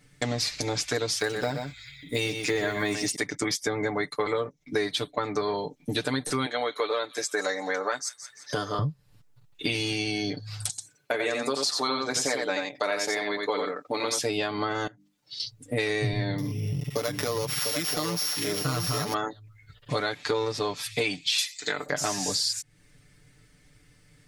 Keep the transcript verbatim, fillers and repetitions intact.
Que mencionaste los Zelda y que me dijiste que tuviste un Game Boy Color. De hecho, cuando yo también tuve un Game Boy Color antes de la Game Boy Advance. Ajá. Y habían dos juegos de Zelda para ese Game Boy Color. Uno se llama eh, Oracle of Seasons y otro se llama Oracles of Age. Creo que ambos.